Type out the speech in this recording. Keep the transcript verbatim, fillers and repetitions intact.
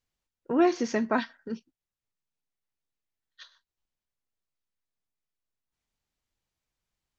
Ouais, c'est sympa.